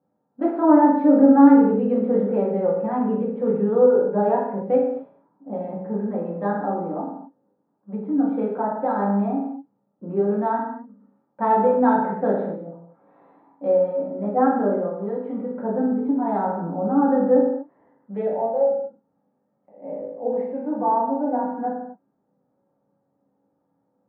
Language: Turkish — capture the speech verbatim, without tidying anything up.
Ve sonra çılgınlar gibi bir gün çocuk evde yokken gidip çocuğu dayak köpek e, kızın evinden alıyor. Bütün o şefkatli anne görünen perdenin arkası açılıyor. E, neden böyle oluyor? Çünkü kadın bütün hayatını ona adadı ve onun e, oluşturduğu bağımlılığın aslında